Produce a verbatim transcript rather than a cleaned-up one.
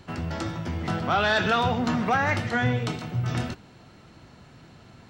By that long black train